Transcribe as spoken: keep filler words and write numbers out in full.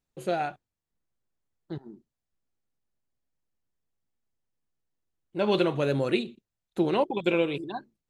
O sea, ujú. No, porque tú no puedes morir. Tú no, porque tú eres el original.